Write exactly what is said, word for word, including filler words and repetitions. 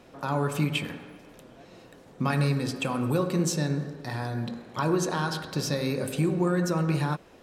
our future. My name is John Wilkinson, and I was asked to say a few words on behalf